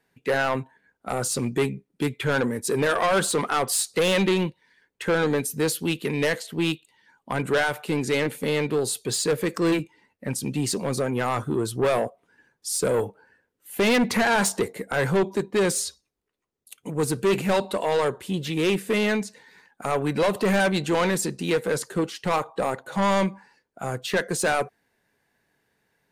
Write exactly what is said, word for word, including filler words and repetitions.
down uh, some big, big tournaments. And there are some outstanding tournaments this week and next week on DraftKings and FanDuel specifically, and some decent ones on Yahoo as well. So fantastic. I hope that this was a big help to all our P G A fans. Uh, we'd love to have you join us at D F S coach talk dot com. Uh, check us out.